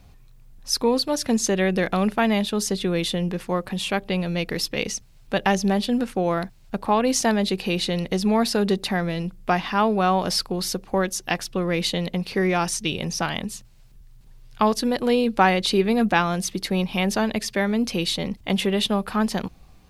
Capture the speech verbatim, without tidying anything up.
Schools must consider their own financial situation before constructing a makerspace, but as mentioned before, a quality STEM education is more so determined by how well a school supports exploration and curiosity in science. Ultimately, by achieving a balance between hands-on experimentation and traditional content,